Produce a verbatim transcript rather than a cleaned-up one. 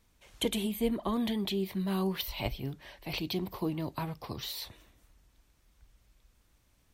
Dydy hi ddim ond yn dydd Mawrth heddiw, felly dim cwyno ar y cwrs.